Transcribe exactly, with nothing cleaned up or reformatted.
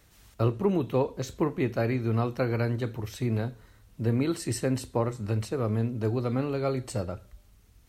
El promotor és propietari d'una altra granja porcina de mil sis-cents porcs d'encebament degudament legalitzada.